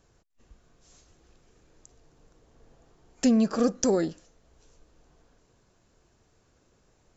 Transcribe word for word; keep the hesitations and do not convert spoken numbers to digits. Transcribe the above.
ты не крутой